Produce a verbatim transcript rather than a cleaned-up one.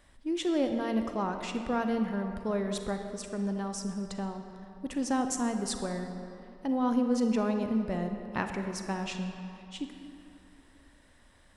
Usually at nine o'clock, she brought in her employer's breakfast from the Nelson Hotel, which was outside the square, and while he was enjoying it in bed, after his fashion, she